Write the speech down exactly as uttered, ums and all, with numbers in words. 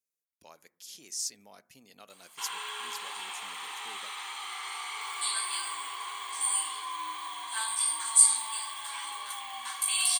by the kiss, in my opinion. I don't know if this is what you were trying to get through, but